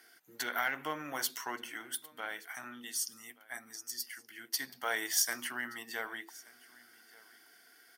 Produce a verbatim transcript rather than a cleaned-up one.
The album was produced by Andy Sneap and is distributed by Century Media Records.